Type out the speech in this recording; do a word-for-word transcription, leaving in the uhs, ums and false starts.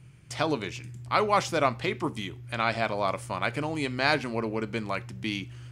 television. I watched that on pay-per-view, and I had a lot of fun. I can only imagine what it would have been like to be